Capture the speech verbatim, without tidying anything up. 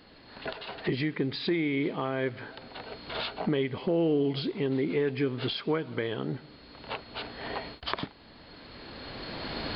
As you can see, I've made holes in the edge of the sweatband.